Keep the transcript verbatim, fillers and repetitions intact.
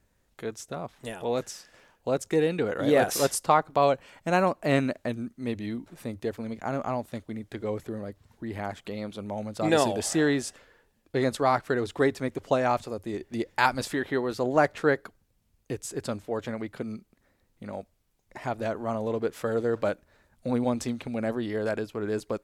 Good stuff. Yeah. Well, let's let's get into it, right? Yes. Let's, let's talk about. And I don't. And and maybe you think differently. I don't. I don't think we need to go through and like rehash games and moments. Obviously, no. the series against Rockford, it was great to make the playoffs. I thought the the atmosphere here was electric. It's it's unfortunate we couldn't, you know, have that run a little bit further, but only one team can win every year. That is what it is. But